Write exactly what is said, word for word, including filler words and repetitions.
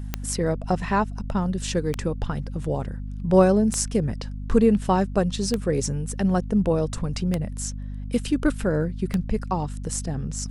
syrup of half a pound of sugar to a pint of water. Boil and skim it. Put in five bunches of raisins and let them boil twenty minutes. If you prefer, you can pick off the stems.